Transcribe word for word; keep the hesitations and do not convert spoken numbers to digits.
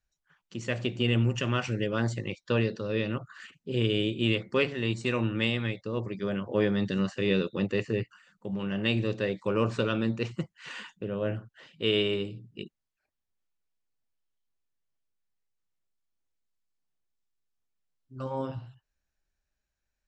quizás que tiene mucha más relevancia en la historia todavía, ¿no? Eh, y después le hicieron meme y todo, porque bueno, obviamente no se había dado cuenta, eso es como una anécdota de color solamente, pero bueno, eh, eh, no,